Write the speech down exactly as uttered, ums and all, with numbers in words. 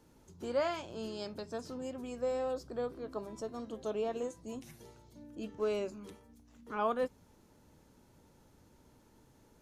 tiré y empecé a subir videos. Creo que comencé con tutoriales, ¿sí? Y pues ahora